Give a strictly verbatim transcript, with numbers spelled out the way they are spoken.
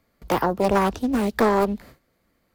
แต่เอาเวลาที่น้อยก่อน